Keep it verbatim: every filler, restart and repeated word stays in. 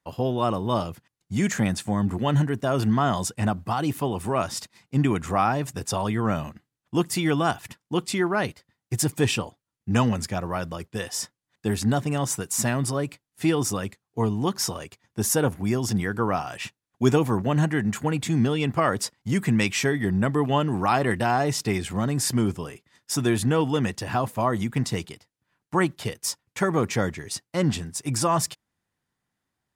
a whole lot of love, you transformed one hundred thousand miles and a body full of rust into a drive that's all your own. Look to your left. Look to your right. It's official. No one's got a ride like this. There's nothing else that sounds like, feels like, or looks like the set of wheels in your garage. With over one hundred twenty-two million parts, you can make sure your number one ride or die stays running smoothly. So there's no limit to how far you can take it. Brake kits, turbochargers, engines, exhaust